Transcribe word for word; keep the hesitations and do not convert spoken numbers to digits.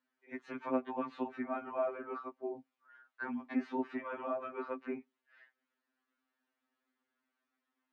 צפרתו הסופים על לא עוול וחפו, כמותי שרופים על לא עוול וחפי.